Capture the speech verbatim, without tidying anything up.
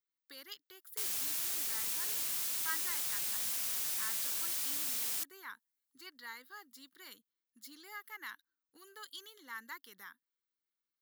ᱯᱮᱨᱮᱡ ᱴᱮᱠᱥᱤ ᱡᱤᱯ ᱨᱮᱱ ᱰᱨᱟᱭᱵᱷᱟᱨᱤᱧ ᱯᱟᱸᱡᱟᱭ ᱠᱟᱱ ᱛᱟᱦᱮᱸ ᱟᱨ ᱡᱚᱠᱷᱚᱱ ᱤᱧ ᱧᱮᱞ ᱠᱮᱫᱮᱭᱟ ᱡᱮ ᱰᱨᱟᱭᱵᱷᱟᱨ ᱡᱤᱯ ᱨᱮᱭ ᱡᱷᱤᱞᱟᱹ ᱟᱠᱟᱱᱟ ᱩᱱᱫᱚ ᱤᱧᱤᱧ ᱞᱟᱸᱫᱟ ᱠᱮᱫᱟ ᱾